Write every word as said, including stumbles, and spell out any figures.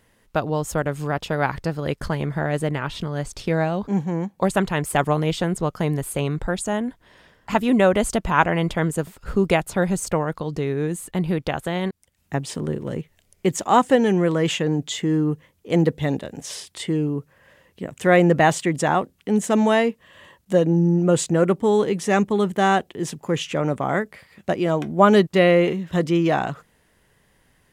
but will sort of retroactively claim her as a nationalist hero. Mm-hmm. Or sometimes several nations will claim the same person. Have you noticed a pattern in terms of who gets her historical dues and who doesn't? Absolutely. It's often in relation to independence, to you know, throwing the bastards out in some way. The most notable example of that is, of course, Joan of Arc. But, you know, Juana de Padilla.